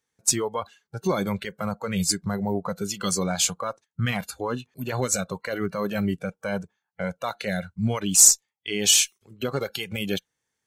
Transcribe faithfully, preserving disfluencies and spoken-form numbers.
de tulajdonképpen akkor nézzük meg magukat az igazolásokat, mert hogy ugye hozzátok került, ahogy említetted, Tucker, Morris, és gyakorlatilag két négyes